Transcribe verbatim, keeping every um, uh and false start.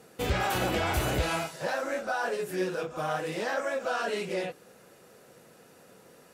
Yeah, yeah, yeah. Everybody feel the party, everybody get